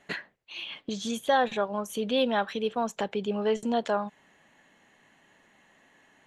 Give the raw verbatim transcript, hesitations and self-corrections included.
Je dis ça, genre on s'aidait, mais après des fois on se tapait des mauvaises notes, hein.